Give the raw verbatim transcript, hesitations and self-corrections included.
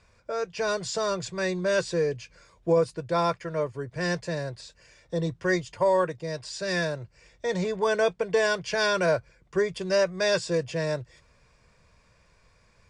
Uh, John Sung's main message was the doctrine of repentance, and he preached hard against sin. And he went up and down China preaching that message, and